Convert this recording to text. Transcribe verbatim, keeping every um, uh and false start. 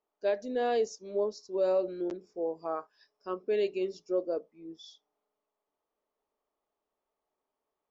Gardiner is most well known for her campaign against drug abuse.